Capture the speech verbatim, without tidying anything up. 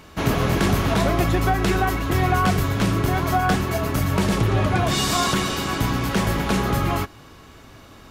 Bring the chip engine legs here, lads. Remember.